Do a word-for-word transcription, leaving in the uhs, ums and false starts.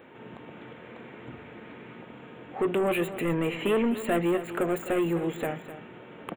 Художественный фильм Советского Союза.